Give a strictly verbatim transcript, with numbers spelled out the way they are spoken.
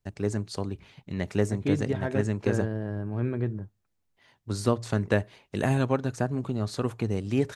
انك لازم تصلي، انك لازم اكيد كذا، دي انك حاجات لازم كذا. آه، مهمة جدا. بالظبط. فانت الاهل برضك ساعات ممكن يأثروا في كده، ليه